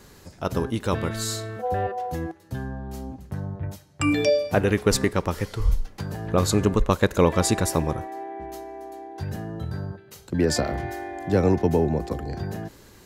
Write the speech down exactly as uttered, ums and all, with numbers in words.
atau e-commerce. Ada request pick up paket tuh. Langsung jemput paket ke lokasi customer. Kebiasaan, jangan lupa bawa motornya.